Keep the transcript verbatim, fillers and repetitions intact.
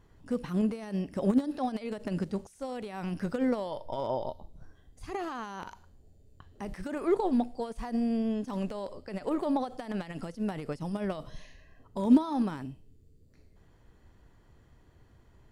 그 방대한 그 오 년 동안 읽었던 그 독서량 그걸로 어, 살아 아, 그거를 울고 먹고 산 정도, 그냥 울고 먹었다는 말은 거짓말이고 정말로 어마어마한